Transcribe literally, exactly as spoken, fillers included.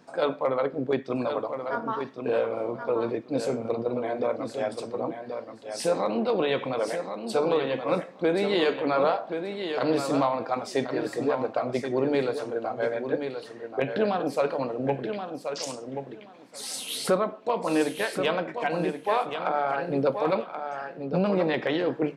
படம் வரைக்கும் போய் திரும்பின படம் போய் சிறந்த ஒரு இயக்குனர் சிறந்த ஒரு இயக்குனர் பெரிய இயக்குனரா பெரிய தமிழ் சினிமாவனுக்கான சேர்த்து இருக்குது அந்த தம்பிக்கு உரிமையில சொல்லிருந்தாங்க உரிமையில சொல்லிருந்தாங்க வெற்றிமாறன் சாருக்கு அவனை ரொம்ப வெற்றிமாறன் சாருக்கு அவனை ரொம்ப பிடிக்கும் சிறப்பா பண்ணிருக்கேன் எனக்கு கண்டிப்பா இந்த படம் இன்னும் என்னை கையை